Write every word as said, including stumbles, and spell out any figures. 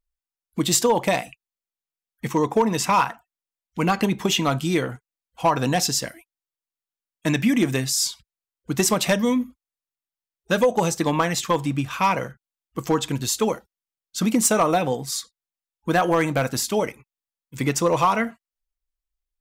which is still okay. If we're recording this hot, we're not going to be pushing our gear harder than necessary. And the beauty of this, with this much headroom, that vocal has to go minus twelve decibels hotter before it's going to distort. So we can set our levels without worrying about it distorting. If it gets a little hotter,